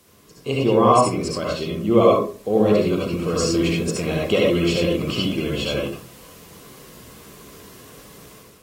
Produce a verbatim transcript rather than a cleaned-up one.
if you're asking this question, you are already looking for a solution that's going to get you in shape and keep you in shape.